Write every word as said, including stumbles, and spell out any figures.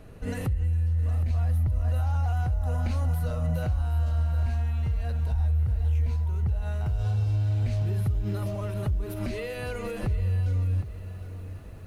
Попасть туда, окунуться вдаль. Я так хочу туда. Безумно можно быть первым.